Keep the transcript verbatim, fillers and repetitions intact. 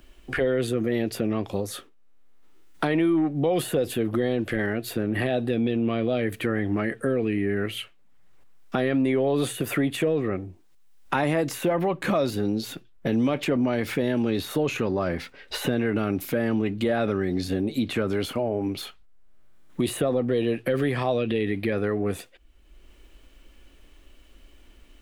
pairs of aunts and uncles. I knew both sets of grandparents and had them in my life during my early years. I am the oldest of three children. I had several cousins, and much of my family's social life centered on family gatherings in each other's homes. We celebrated every holiday together with